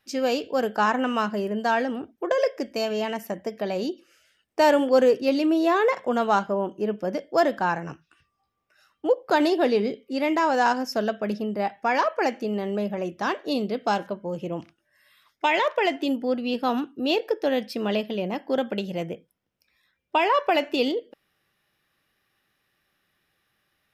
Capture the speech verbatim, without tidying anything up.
சுவை ஒரு காரணமாக இருந்தாலும் உடலுக்கு தேவையான சத்துக்களை தரும் ஒரு எளிமையான உணவாகவும் இருப்பது ஒரு காரணம். முக்கனிகளில் இரண்டாவதாக சொல்லப்படுகின்ற பலாப்பழத்தின் நன்மைகளைத்தான் இன்று பார்க்க போகிறோம். பலாப்பழத்தின் பூர்வீகம் மேற்கு தொடர்ச்சி மலைகள் என கூறப்படுகிறது. பலாப்பழத்தில்